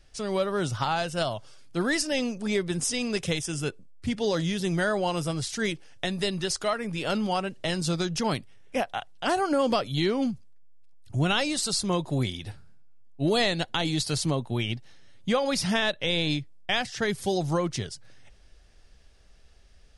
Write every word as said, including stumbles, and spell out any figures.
or whatever is high as hell. The reasoning we have been seeing the case is that people are using marijuanas on the street and then discarding the unwanted ends of their joint. Yeah, I, I don't know about you. When I used to smoke weed, when I used to smoke weed, you always had a ashtray full of roaches.